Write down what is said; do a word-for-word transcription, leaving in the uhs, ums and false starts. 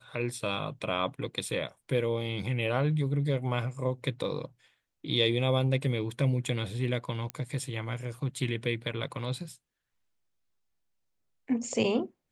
salsa, trap, lo que sea. Pero en general yo creo que es más rock que todo. Y hay una banda que me gusta mucho, no sé si la conozcas, que se llama Red Hot Chili Pepper, ¿la conoces? Sí.